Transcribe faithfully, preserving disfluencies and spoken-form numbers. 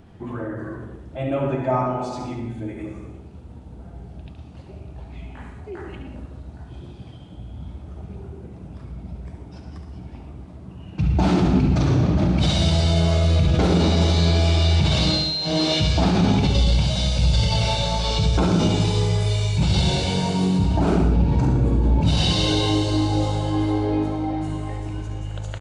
prayer and know that God wants to give you faith.